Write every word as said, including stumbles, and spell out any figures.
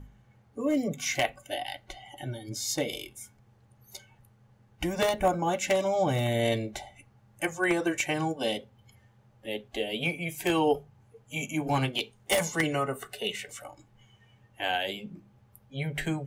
Go ahead and check that, and then save. Do that on my channel and every other channel that that uh, you, you feel you, you want to get every notification from. Uh, YouTube